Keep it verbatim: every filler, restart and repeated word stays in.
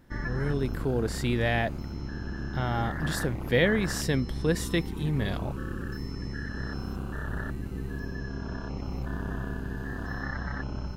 Really cool to see that. Uh, just a very simplistic email.